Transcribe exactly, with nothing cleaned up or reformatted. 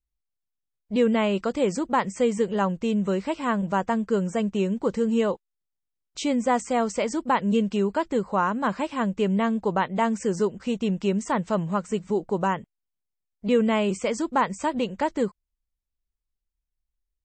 Điều này có thể giúp bạn xây dựng lòng tin với khách hàng và tăng cường danh tiếng của thương hiệu. Chuyên gia ét e o sẽ giúp bạn nghiên cứu các từ khóa mà khách hàng tiềm năng của bạn đang sử dụng khi tìm kiếm sản phẩm hoặc dịch vụ của bạn. Điều này sẽ giúp bạn xác định các từ